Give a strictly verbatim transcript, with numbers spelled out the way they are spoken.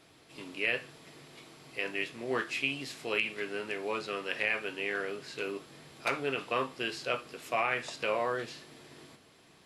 can get. And there's more cheese flavor than there was on the habanero, so I'm going to bump this up to five stars.